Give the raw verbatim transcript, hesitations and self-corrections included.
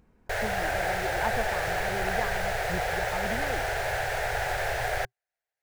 ผู้หญิงราชการมาหรือยังหยุดยาวด้วย